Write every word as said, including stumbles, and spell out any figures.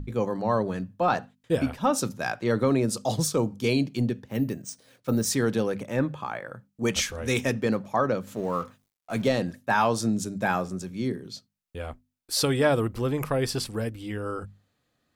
take over Morrowind, but yeah. because of that, the Argonians also gained independence from the Cyrodiilic Empire, which right. they had been a part of for, again, thousands and thousands of years. Yeah. So yeah, the Oblivion Crisis, Red Year,